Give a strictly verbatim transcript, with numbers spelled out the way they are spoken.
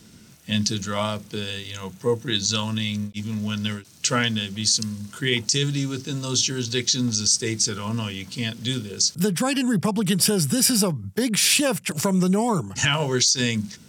and to draw up, uh, you know, appropriate zoning, even when there was trying to be some creativity within those jurisdictions, the state said, oh, no, you can't do this. The Dryden Republican says this is a big shift from the norm. Now we're saying